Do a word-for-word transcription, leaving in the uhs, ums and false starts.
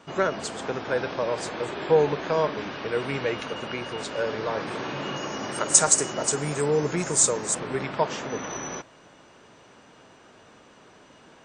Grant was going to play the part of Paul McCartney in a remake of the Beatles' early life. Fantastic, I had to redo all the Beatles songs, but really posh for me.